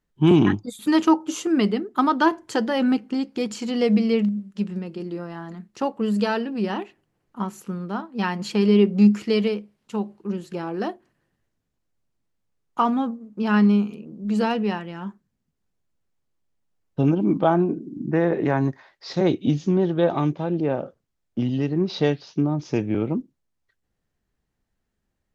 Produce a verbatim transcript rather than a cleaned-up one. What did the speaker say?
Hmm. Üstüne çok düşünmedim ama Datça'da emeklilik geçirilebilir gibime geliyor yani. Çok rüzgarlı bir yer aslında. Yani şeyleri, bükleri çok rüzgarlı. Ama yani güzel bir yer ya. Sanırım ben de yani şey İzmir ve Antalya illerini şey açısından seviyorum.